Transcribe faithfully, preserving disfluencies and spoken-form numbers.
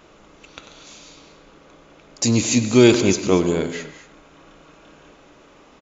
ты нифига их не исправляешь